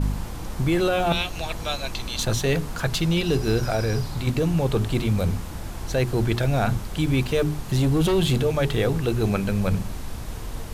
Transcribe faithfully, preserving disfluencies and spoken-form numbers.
बिरलाआ महात्मा गान्धीनि सासे खाथिनि लोगो आरो दिदोम मददगिरिमोन, जायखौ बिथाङा गिबि खेब जिगुजौ जिद' मायथाइयाव लोगो मोनदोंमोन।